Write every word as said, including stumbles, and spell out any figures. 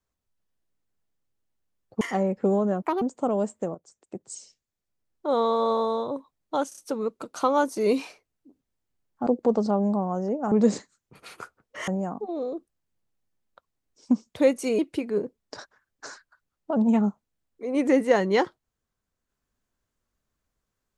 아니, 그거는 약간 햄스터라고 했을 때 맞췄겠지. 어, 아, 진짜 뭐, 약간 강아지. 한국보다 작은 강아지? 아, 물돼지. 아니야. 어. 돼지, 피그. 아니야. 미니 돼지 아니야?